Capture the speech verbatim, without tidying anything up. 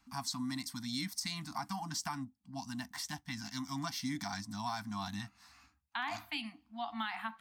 have some minutes with the youth team? I don't understand what the next step is, unless you guys know. I have no idea. I think what might happen